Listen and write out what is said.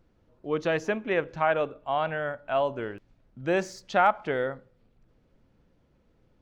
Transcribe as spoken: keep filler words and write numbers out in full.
which I simply have titled Honor Elders. This chapter